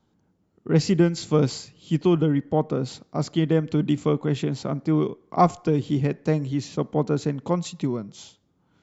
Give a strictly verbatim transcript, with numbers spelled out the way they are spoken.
residents first he told the reporters asking them to defer questions until after he had thanked his supporters and constituents